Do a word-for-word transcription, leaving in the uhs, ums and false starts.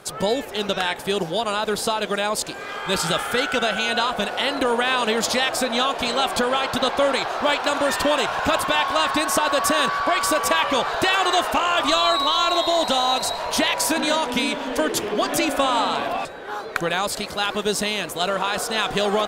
It's both in the backfield, one on either side of Gronowski. This is a fake of a handoff, an end around. Here's Jackson Yonke, left to right to the thirty. Right number is twenty. Cuts back left inside the ten. Breaks the tackle. Down to the five-yard line of the Bulldogs. Jackson Yonke for twenty-five. Gronowski, clap of his hands. Let her high snap. He'll run.